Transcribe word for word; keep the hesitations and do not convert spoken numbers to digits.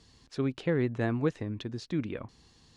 So he carried them with him to the studio.